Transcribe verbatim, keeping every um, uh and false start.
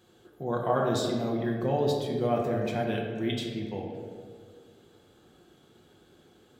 or artists, you know, your goal is to go out there and try to reach people.